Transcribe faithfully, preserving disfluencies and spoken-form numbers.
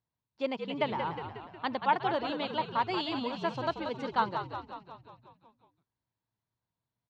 என்ன கிண்டலா? அந்த படத்தோட ரீமேக்ல கதையே முழுசா சொதப்பி வச்சிருக்காங்க.